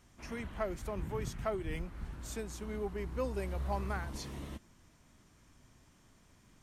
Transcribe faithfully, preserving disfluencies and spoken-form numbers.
Tree post on voice coding, since we will be building upon that.